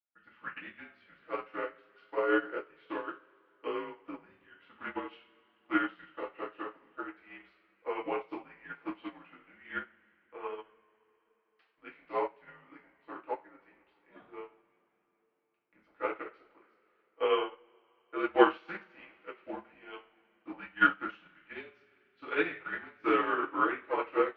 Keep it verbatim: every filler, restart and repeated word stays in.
for different agents whose contracts expire at the start of the league year. So pretty much players whose contracts are up with the current teams, uh, once the league year flips over to a new year, um, they can talk to, they can start talking to teams and um, get some contracts in place. Um, and then March sixteenth at four p.m., the league year officially begins. So any agreements that are, or any contracts